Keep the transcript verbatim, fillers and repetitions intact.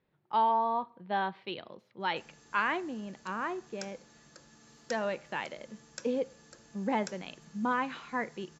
all the feels. Like, I mean, I get so excited. It resonates. My heartbeat